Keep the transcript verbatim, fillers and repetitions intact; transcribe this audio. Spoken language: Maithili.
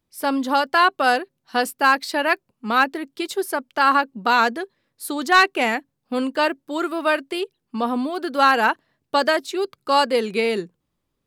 समझौता पर हस्ताक्षरक मात्र किछु सप्ताहक बाद शुजाकेँ हुनकर पूर्ववर्ती महमूद द्वारा पदच्युत कऽ देल गेल।